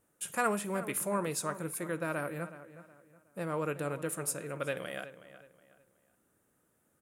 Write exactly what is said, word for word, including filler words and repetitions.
Just kind of wishing it went before me so I could have figured that out, you know? Maybe I would have done a different set, you know, but anyway, uh,